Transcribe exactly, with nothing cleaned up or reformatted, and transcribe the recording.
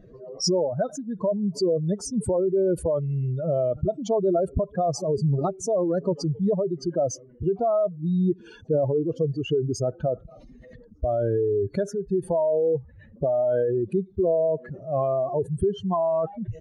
So, herzlich willkommen zur nächsten Folge von äh, Plattenschau, der Live-Podcast aus dem Ratzer Records, und hier heute zu Gast Britta, wie der Holger schon so schön gesagt hat, bei Kessel T V, bei Gigblog, äh, auf dem Fischmarkt